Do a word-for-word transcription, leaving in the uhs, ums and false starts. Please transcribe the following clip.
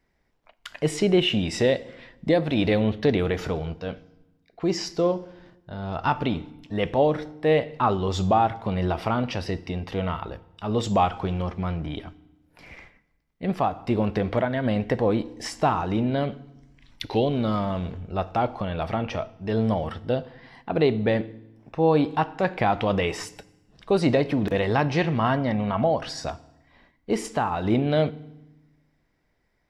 e si decise di aprire un ulteriore fronte. Questo eh, aprì le porte allo sbarco nella Francia settentrionale, allo sbarco in Normandia. Infatti, contemporaneamente poi Stalin, con eh, l'attacco nella Francia del Nord, avrebbe poi attaccato ad est, così da chiudere la Germania in una morsa. E Stalin